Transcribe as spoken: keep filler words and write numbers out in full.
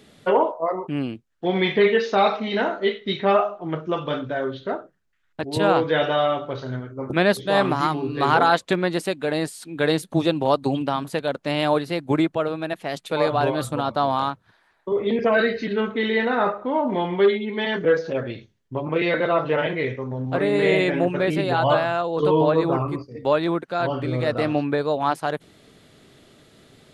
वो, और हम्म। वो मीठे के साथ ही ना एक तीखा मतलब बनता है उसका। अच्छा। वो ज्यादा पसंद है, मतलब मैंने सुना उसको है आमटी महा बोलते हैं लोग। महाराष्ट्र में जैसे गणेश गणेश पूजन बहुत धूमधाम से करते हैं, और जैसे गुड़ी पड़वा मैंने फेस्टिवल के बहुत बारे में बहुत सुना बहुत था बहुत वहाँ। तो इन सारी चीजों के लिए ना आपको मुंबई में बेस्ट है अभी। मुंबई अगर आप जाएंगे तो मुंबई में अरे मुंबई से गणपति याद बहुत आया, वो तो बॉलीवुड की, धूमधाम से, बॉलीवुड का बहुत दिल कहते हैं जबरदस्त। मुंबई को, वहाँ सारे